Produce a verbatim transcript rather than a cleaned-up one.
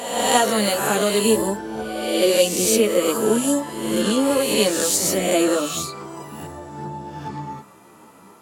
dado en el Faro de Vigo el veintisiete de julio de mil novecientos sesenta y dos.